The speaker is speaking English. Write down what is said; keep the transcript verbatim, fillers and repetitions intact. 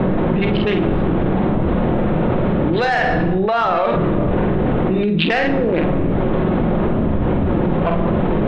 patience. Let love be genuine.